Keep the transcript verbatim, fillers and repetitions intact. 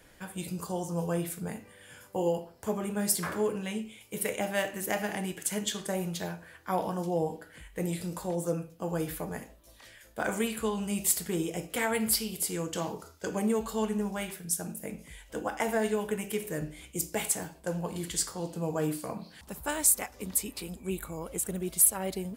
You can call them away from it. Or probably most importantly, if they ever, there's ever any potential danger out on a walk, then you can call them away from it. But a recall needs to be a guarantee to your dog that when you're calling them away from something, that whatever you're going to give them is better than what you've just called them away from. The first step in teaching recall is going to be deciding